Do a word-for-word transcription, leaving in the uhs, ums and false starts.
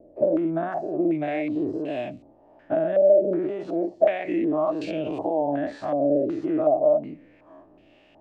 he massively made his sin. And then he was expecting not to perform it, so he gave up on you.